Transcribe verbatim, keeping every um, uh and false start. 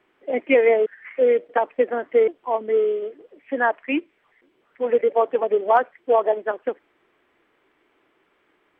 intérêt à présenter comme sénatrice pour le département de l'Ouest pour l'organisation.